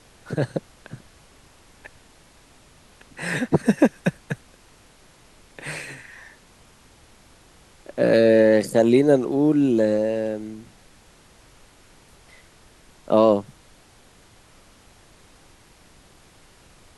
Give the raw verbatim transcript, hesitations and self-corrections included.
آه خلينا نقول اه آه،